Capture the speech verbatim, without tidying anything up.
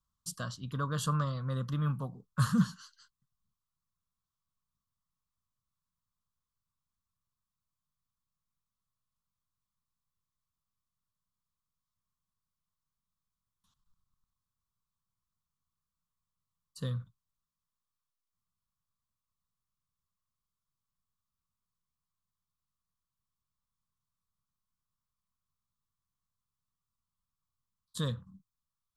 y creo que eso me, me deprime un poco. Sí, sí.